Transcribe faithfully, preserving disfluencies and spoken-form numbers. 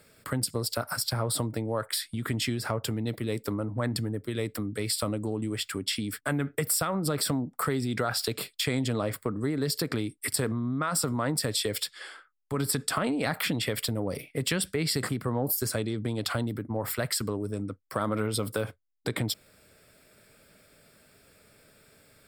principles to, as to how something works. You can choose how to manipulate them and when to manipulate them based on a goal you wish to achieve. And it sounds like some crazy drastic change in life, but realistically, it's a massive mindset shift. But it's a tiny action shift in a way. It just basically promotes this idea of being a tiny bit more flexible within the parameters of the, the constraints.